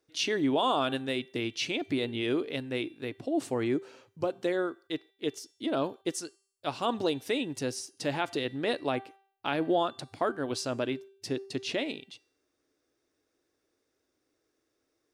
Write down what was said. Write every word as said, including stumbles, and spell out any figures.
cheer you on and they they champion you and they they pull for you, but they're it it's you know it's a, a humbling thing to to have to admit, like, I want to partner with somebody to to change.